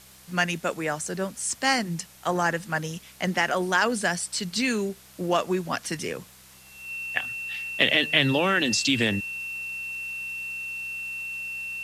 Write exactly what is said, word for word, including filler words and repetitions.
money, but we also don't spend a lot of money, and that allows us to do what we want to do. Yeah. And, and, and Lauren and Stephen,